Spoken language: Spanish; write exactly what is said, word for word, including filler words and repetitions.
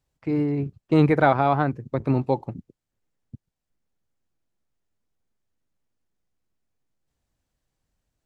¿Qué, en qué trabajabas antes? Cuéntame un poco.